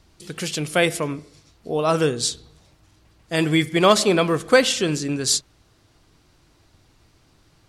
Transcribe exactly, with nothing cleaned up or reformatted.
the Christian faith from all others. And we've been asking a number of questions in this